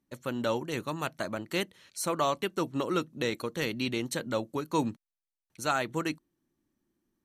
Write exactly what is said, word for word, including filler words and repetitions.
phấn đấu để góp mặt tại bán kết, sau đó tiếp tục nỗ lực để có thể đi đến trận đấu cuối cùng. Giải vô địch